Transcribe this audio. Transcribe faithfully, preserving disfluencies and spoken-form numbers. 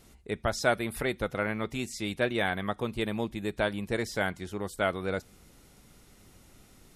È passata in fretta tra le notizie italiane, ma contiene molti dettagli interessanti sullo stato della